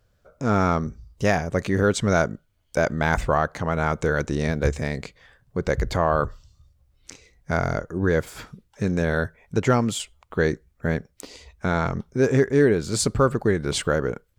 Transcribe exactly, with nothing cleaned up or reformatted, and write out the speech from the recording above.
Um, yeah, like you heard some of that that math rock coming out there at the end, I think, with that guitar uh, riff in there. The drums, great, right? Um, here, here it is. This is a perfect way to describe it.